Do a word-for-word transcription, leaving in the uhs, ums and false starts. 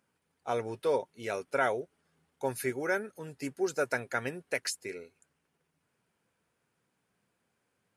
El botó i el trau configuren un tipus de tancament tèxtil.